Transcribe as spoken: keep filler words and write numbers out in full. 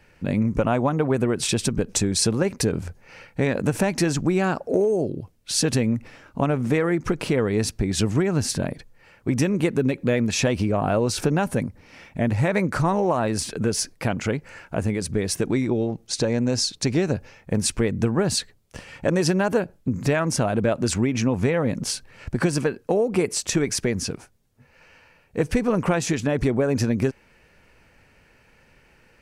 But I wonder whether it's just a bit too selective. Uh, the fact is, we are all sitting on a very precarious piece of real estate. We didn't get the nickname the Shaky Isles for nothing. And having colonized this country, I think it's best that we all stay in this together and spread the risk. And there's another downside about this regional variance, because if it all gets too expensive, if people in Christchurch, Napier, Wellington and